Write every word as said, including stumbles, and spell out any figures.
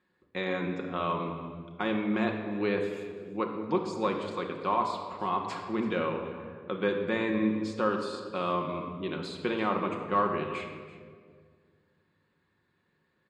and um, I am met with what looks like just like a DOS prompt window that then starts, um, you know, spitting out a bunch of garbage.